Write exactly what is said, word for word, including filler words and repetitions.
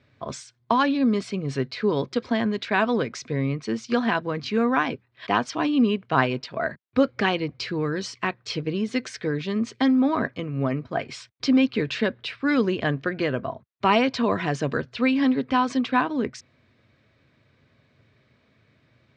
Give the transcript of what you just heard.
All you're missing is a tool to plan the travel experiences you'll have once you arrive. That's why you need Viator. Book guided tours, activities, excursions, and more in one place to make your trip truly unforgettable. Viator has over three hundred thousand travel experiences.